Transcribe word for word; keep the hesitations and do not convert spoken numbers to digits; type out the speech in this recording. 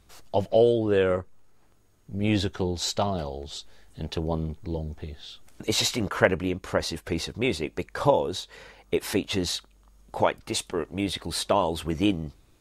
of all their musical styles into one long piece. It's just an incredibly impressive piece of music because it features quite disparate musical styles within